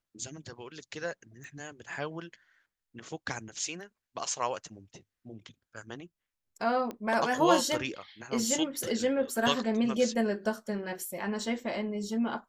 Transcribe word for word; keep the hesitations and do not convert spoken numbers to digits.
زي ما انت بقول لك كده، ان احنا بنحاول نفك عن نفسينا باسرع وقت ممكن ممكن فاهماني؟ اه، ما ما هو باقوى الجيم. طريقه ان احنا الجيم نصد بص- الجيم بصراحة الضغط جميل النفسي. جدا للضغط النفسي. انا شايفة ان الجيم